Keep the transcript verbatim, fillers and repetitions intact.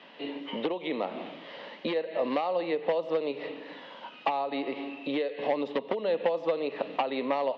drugima, jer malo je pozvanih, ali je, odnosno puno je pozvanih, ali malo